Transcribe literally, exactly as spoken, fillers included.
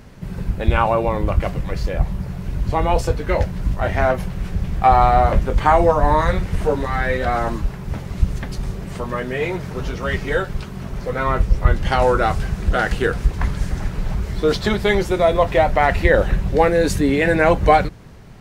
And now I want to look up at my sail. So I'm all set to go. I have uh, the power on for my um, for my main, which is right here. So now I've, I'm powered up back here. So there's two things that I look at back here. One is the in and out button.